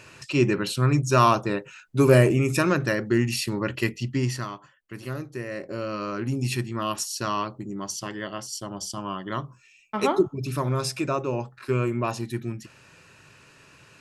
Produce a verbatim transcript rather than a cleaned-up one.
schede personalizzate, dove inizialmente è bellissimo perché ti pesa praticamente eh, l'indice di massa, quindi massa grassa, massa magra, e Ah, dopo ti fa una scheda ad hoc in base ai tuoi punti